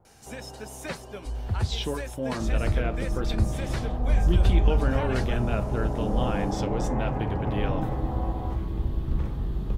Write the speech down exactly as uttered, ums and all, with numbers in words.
short form that I could have the person repeat over and over again that they're the line, so it wasn't that big of a deal.